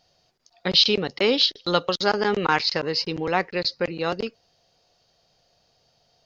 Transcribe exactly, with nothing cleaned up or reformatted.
Així mateix, la posada en marxa de simulacres periòdics